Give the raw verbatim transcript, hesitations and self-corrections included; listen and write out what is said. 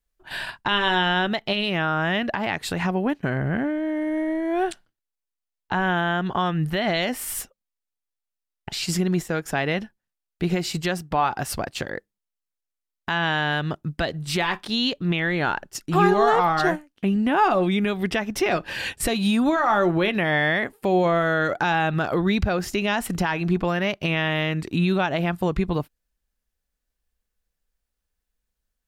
Um, and I actually have a winner. Um, on this, she's going to be so excited because she just bought a sweatshirt. Um, but Jackie Marriott, you oh, are our, Jack. I know, you know, for Jackie too. So you were our winner for, um, reposting us and tagging people in it. And you got a handful of people to